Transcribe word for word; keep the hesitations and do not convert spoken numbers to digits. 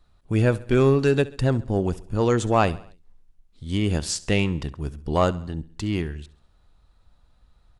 We have builded a temple with pillars white, ye have stained it with blood and tears.